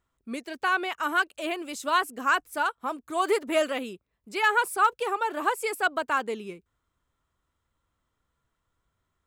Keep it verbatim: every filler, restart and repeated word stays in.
मित्रतामे अहाँक एहन विश्वासघातसँ हम क्रोधित भेल रही जे अहाँ सबकेँ हमर रहस्यसभ बता देलियै।